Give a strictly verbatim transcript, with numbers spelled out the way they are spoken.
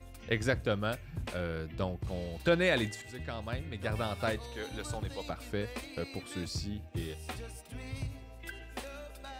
Exactement. Euh, donc, on tenait à les diffuser quand même, mais gardez en tête que le son n'est pas parfait euh, pour ceux-ci. Et